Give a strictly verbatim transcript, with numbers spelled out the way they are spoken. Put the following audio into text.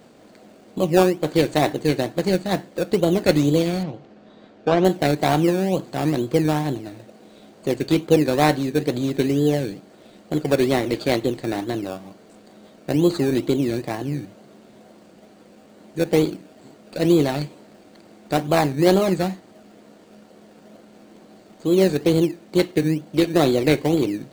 มาห่วงประเทศชาติประเทศชาติประเทศชาติปัจจุบันมันก็ดีแล้วว่ามันไปตามโลดตามมันเพิ่นว่าน่ะนะเศรษฐกิจเพิ่นก็ว่าดีเพิ่นก็ดีไปเรื่อยมันก็บ่ได้ยากได้แค้นจนขนาดนั้นหรอกมันมุสูนี่เป็นเหมือนกันก็ไปอันนี้หลายกลับบ้านแน่นอนซะสูงยาสิไปเห็นเฮ็ดเป็นเด็กน้อยอยากได้ของเล่น